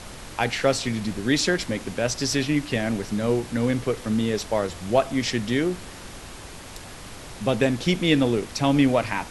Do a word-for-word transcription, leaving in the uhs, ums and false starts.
I trust you to do the research, make the best decision you can with no no input from me as far as what you should do. But then keep me in the loop. Tell me what happened.